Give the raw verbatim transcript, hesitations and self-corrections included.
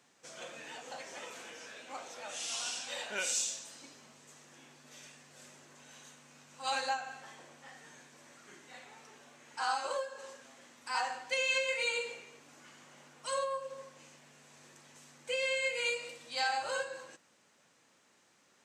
Hola. Au. Atiri. U. Tiri. Yaut.